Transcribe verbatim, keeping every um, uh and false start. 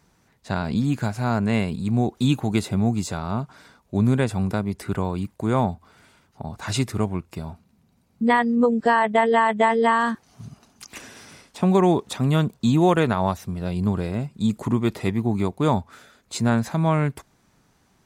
자, 이 가사 안에 이, 모, 이 곡의 제목이자 오늘의 정답이 들어있고요. 어, 다시 들어볼게요. 난 뭔가 달라달라. 참고로 작년 이월에 나왔습니다. 이 노래. 이 그룹의 데뷔곡이었고요. 지난 삼월